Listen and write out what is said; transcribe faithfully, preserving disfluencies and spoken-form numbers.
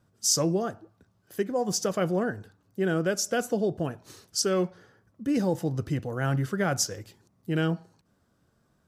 so what? Think of all the stuff I've learned. You know, that's that's the whole point. So be helpful to the people around you, for God's sake, you know?